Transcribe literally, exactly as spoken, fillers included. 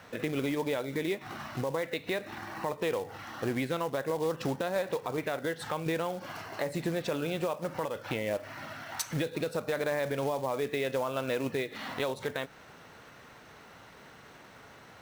मिल गई होगी आगे के लिए। बाय बाय, टेक केयर, पढ़ते रहो। रिवीजन और बैकलॉग अगर छूटा है तो अभी टारगेट्स कम दे रहा हूँ, ऐसी चीजें चल रही हैं जो आपने पढ़ रखी हैं यार। व्यक्तिगत सत्याग्रह है, विनोबा भावे थे या जवाहरलाल नेहरू थे या उसके टाइम